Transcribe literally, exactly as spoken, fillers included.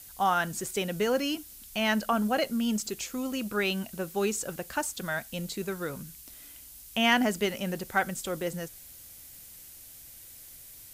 on sustainability, and on what it means to truly bring the voice of the customer into the room. Anne has been in the department store business